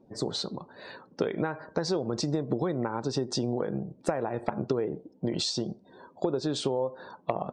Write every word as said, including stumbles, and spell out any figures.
做什么。对，那但是我们今天不会拿这些经文再来反对女性，或者是说呃